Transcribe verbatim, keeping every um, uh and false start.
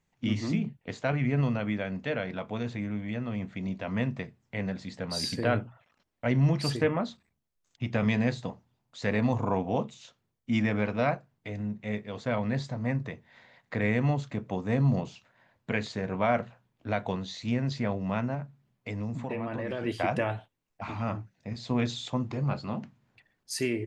Y Ujú. sí, está viviendo una vida entera y la puede seguir viviendo infinitamente en el sistema Sí, digital. Hay muchos sí. temas y también esto, ¿seremos robots? Y de verdad, en, eh, o sea, honestamente, ¿creemos que podemos preservar la conciencia humana en un De formato manera digital? digital. Ajá, Ujú. eso es, son temas, ¿no? Sí,